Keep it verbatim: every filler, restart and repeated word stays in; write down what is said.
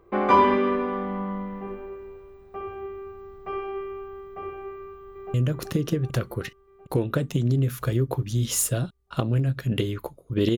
Nenda kuteeka ebitakuri kwonka tinyine efuka y'okubyihisa hamwe n'akadeeya k'okubire